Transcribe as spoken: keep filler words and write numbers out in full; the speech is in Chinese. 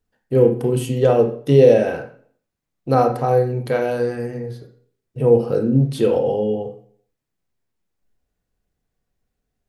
又不需要电，那它应该是用很久。